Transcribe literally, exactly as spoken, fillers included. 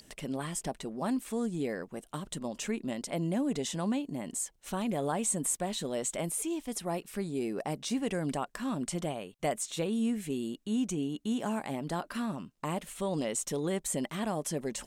can last up to one full year with optimal treatment and no additional maintenance. Find a licensed specialist and see if it's right for you at Juvederm dot com today. That's J U V E D E R M dot com. Add fullness to lips in adults over